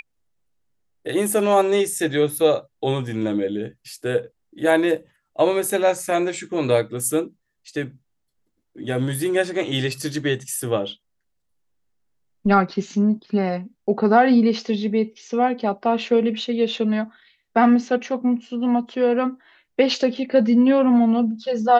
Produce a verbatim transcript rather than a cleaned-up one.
Ya insan o an ne hissediyorsa onu dinlemeli. İşte yani ama mesela sen de şu konuda haklısın. İşte ya müziğin gerçekten iyileştirici bir etkisi var. Ya kesinlikle o kadar iyileştirici bir etkisi var ki, hatta şöyle bir şey yaşanıyor. Ben mesela çok mutsuzum, atıyorum. Beş dakika dinliyorum onu, bir kez daha